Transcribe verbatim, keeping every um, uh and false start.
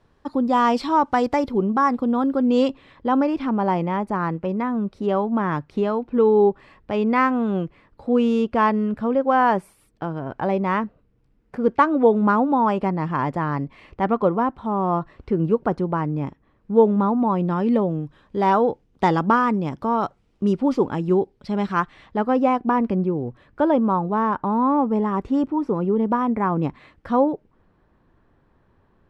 ถ้าคุณยายชอบไปใต้ถุนบ้านคนโน้นคนนี้แล้วไม่ได้ทำอะไรนะอาจารย์ไปนั่งเคี้ยวหมากเคี้ยวพลูไปนั่งคุยกันเขาเรียกว่าเอ่ออะไรนะคือตั้งวงเมาส์มอยกันนะคะอาจารย์แต่ปรากฏว่าพอถึงยุคปัจจุบันเนี่ยวงเมาส์มอยน้อยลงแล้วแต่ละบ้านเนี่ยก็มีผู้สูงอายุใช่ไหมคะแล้วก็แยกบ้านกันอยู่ก็เลยมองว่าอ๋อเวลาที่ผู้สูงอายุในบ้านเราเนี่ยเขา